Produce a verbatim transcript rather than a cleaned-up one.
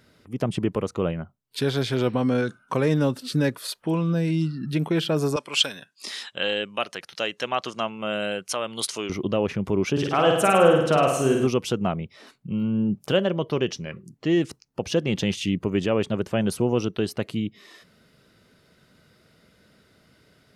Witam Ciebie po raz kolejny. Cieszę się, że mamy kolejny odcinek wspólny i dziękuję jeszcze raz za zaproszenie. Bartek, tutaj tematów nam całe mnóstwo już udało się poruszyć, ale cały czas dużo przed nami. Trener motoryczny. Ty w poprzedniej części powiedziałeś nawet fajne słowo, że to jest taki